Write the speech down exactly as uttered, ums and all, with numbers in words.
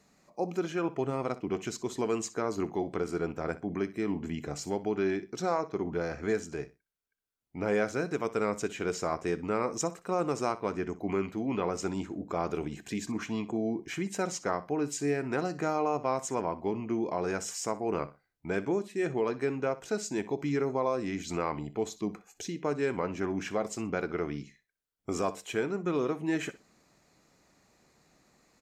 Obdržel po návratu do Československa z rukou prezidenta republiky Ludvíka Svobody řád Rudé hvězdy. Na jaře devatenáct set šedesát jedna zatkla na základě dokumentů nalezených u kádrových příslušníků švýcarská policie nelegála Václava Gondu alias Savona, neboť jeho legenda přesně kopírovala již známý postup v případě manželů Schwarzenbergerových. Zatčen byl rovněž